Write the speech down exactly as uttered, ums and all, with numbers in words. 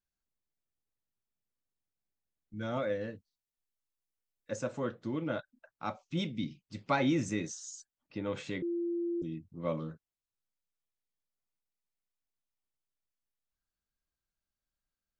Não, é. Essa fortuna, a P I B de países que não chega no valor.